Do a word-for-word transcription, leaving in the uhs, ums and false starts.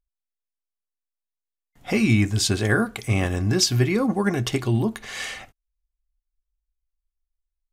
Hey, this is Eric, and in this video we're going to take a look